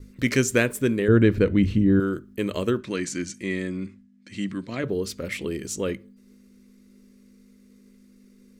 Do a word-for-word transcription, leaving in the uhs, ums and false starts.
Because that's the narrative that we hear in other places in the Hebrew Bible, especially. It's like